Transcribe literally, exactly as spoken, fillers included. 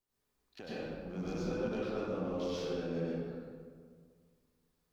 כן, וזה בהחלט דבר ש...